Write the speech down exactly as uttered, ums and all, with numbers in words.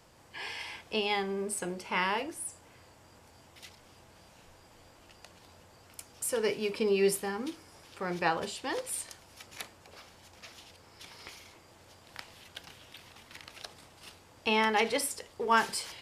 and some tags so that you can use them for embellishments. And I just want